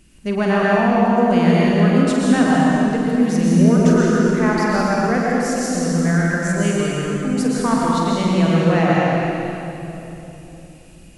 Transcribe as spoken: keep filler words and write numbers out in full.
They went out all over the land and were instrumental in diffusing more truth, perhaps about the dreadful system of American slavery, than was accomplished in any other way.